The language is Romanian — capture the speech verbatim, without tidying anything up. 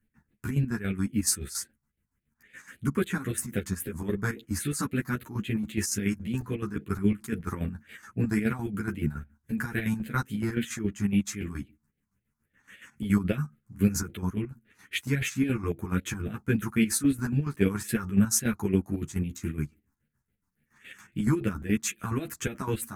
Prinderea lui Isus. După ce a rostit aceste vorbe, Isus a plecat cu ucenicii săi dincolo de pârâul Chedron, unde era o grădină, în care a intrat el și ucenicii lui. Iuda, vânzătorul, știa și el locul acela, pentru că Isus de multe ori se adunase acolo cu ucenicii lui. Iuda, deci, a luat ceata